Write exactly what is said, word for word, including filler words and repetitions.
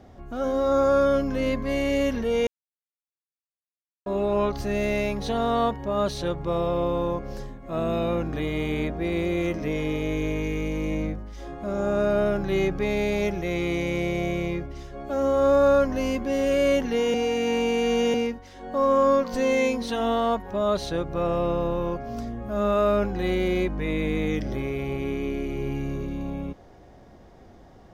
only believe. All things are possible, only believe, only believe, only believe. All things are possible, only believe.